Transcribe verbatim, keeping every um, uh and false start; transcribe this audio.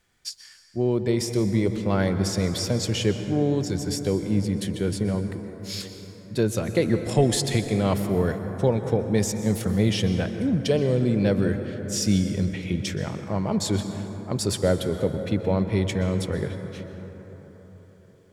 Will they still be applying the same censorship rules? Is it still easy to just, you know, just uh, get your post taken off for quote-unquote misinformation that you genuinely never see in Patreon? Um, I'm su- I'm subscribed to a couple people on Patreon, so I guess